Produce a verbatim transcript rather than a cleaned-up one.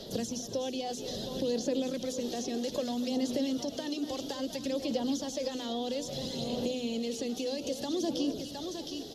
Nuestras historias, poder ser la representación de Colombia en este evento tan importante, creo que ya nos hace ganadores eh, en el sentido de que estamos aquí, que estamos aquí.